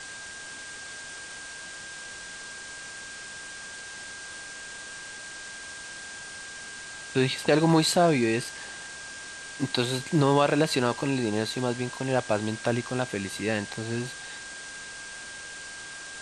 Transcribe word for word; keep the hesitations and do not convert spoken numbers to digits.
Tú dijiste algo muy sabio, es, entonces no va relacionado con el dinero, sino más bien con la paz mental y con la felicidad. Entonces,